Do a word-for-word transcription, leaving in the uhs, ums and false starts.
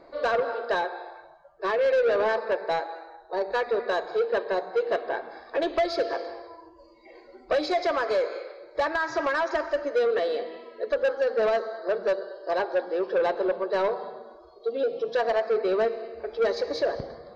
दारू पितात, घाणेरडे व्यवहार करतात, बायका ठेवतात, हे करतात ते करतात आणि पैसे खातात, पैशाच्या मागे. त्यांना असं म्हणावंच लागतं की देव नाहीये. तर जर देवा घर जर घरात जर देव ठेवला तर लोक म्हणते, अहो तुम्ही तुमच्या घरात ते देव आहेत पण तुम्ही असे कसे वाटतात.